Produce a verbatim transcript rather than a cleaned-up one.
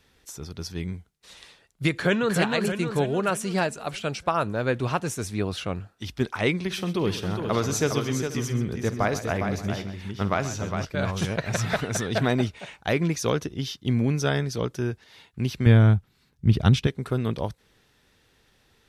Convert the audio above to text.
Also deswegen... Wir können uns können ja eigentlich den Corona-Sicherheitsabstand sparen, ne? Weil du hattest das Virus schon. Ich bin eigentlich schon durch, ja. Aber es ist ja so wie mit diesem, der beißt eigentlich nicht. Man weiß es halt nicht genau. Also, also ich meine, ich, eigentlich sollte ich immun sein, ich sollte nicht mehr mich anstecken können und auch